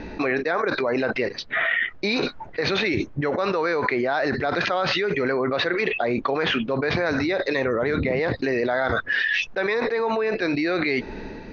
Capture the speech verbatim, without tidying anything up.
morir de hambre, tú ahí la tienes. Y eso sí, yo cuando veo que ya el plato está vacío, yo le vuelvo a servir. Ahí come sus dos veces al día en el horario que a ella le dé la gana. También tengo muy entendido que